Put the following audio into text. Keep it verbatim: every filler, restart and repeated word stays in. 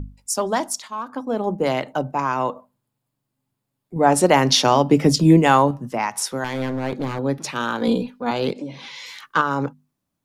So let's talk a little bit about residential, because you know that's where I am right now with Tommy, right? Yeah. Um,